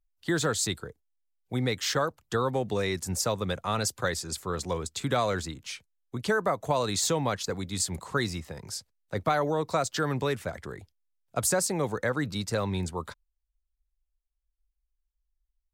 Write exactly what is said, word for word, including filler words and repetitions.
Here's our secret. We make sharp, durable blades and sell them at honest prices for as low as two dollars each. We care about quality so much that we do some crazy things, like buy a world-class German blade factory. Obsessing over every detail means we're